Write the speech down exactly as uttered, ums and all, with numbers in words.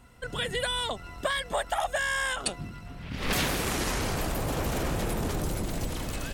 Le président! Pas le bouton vert!